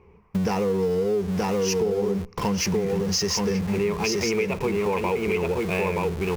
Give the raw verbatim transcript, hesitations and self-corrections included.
that are all that are scoring, contributing, assisting. And you, and you made that point before about you know what, um, you know